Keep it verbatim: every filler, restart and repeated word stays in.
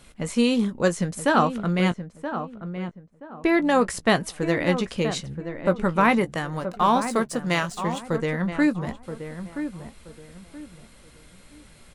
as he was hhimself a man himself a man spared no expense for their education, but provided them with all sorts of masters for their improvement.